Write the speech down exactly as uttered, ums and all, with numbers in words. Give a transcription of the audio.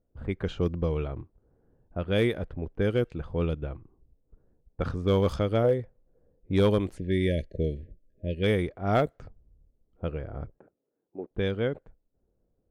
הכי קשות בעולם. הרי את מותרת לכל אדם. תחזור אחריי, יורם צבי יעקב. הרי את, הרי את, מותרת